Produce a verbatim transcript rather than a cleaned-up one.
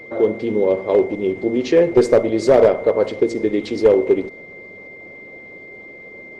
continuă a opiniei publice, destabilizarea capacității de decizie a autorității.